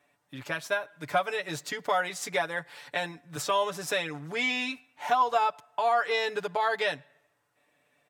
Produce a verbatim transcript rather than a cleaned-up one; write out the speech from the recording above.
Did you catch that? The covenant is two parties together, and the psalmist is saying, we held up our end of the bargain.